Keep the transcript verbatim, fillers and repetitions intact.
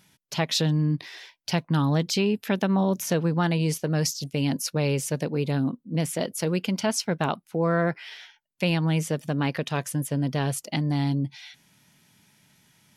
detection technology for the mold. So we want to use the most advanced ways so that we don't miss it. So we can test for about four families of the mycotoxins in the dust, and then